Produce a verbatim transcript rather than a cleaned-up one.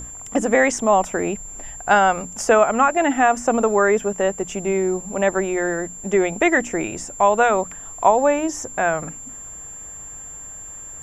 It's a very small tree. Um, so I'm not going to have some of the worries with it that you do whenever you're doing bigger trees, although always um,